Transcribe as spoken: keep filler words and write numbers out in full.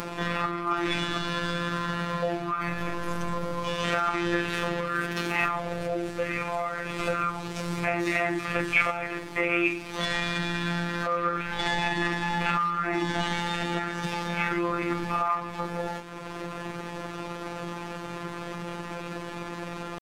Try to be first and nine, that's truly impossible.